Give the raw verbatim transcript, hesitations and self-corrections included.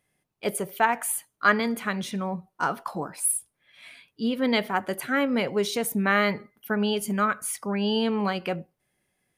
Its effects, unintentional, of course. Even if at the time it was just meant for me to not scream like a